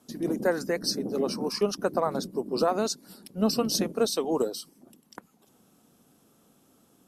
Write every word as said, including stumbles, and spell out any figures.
Les possibilitats d'èxit de les solucions catalanes proposades no són sempre segures.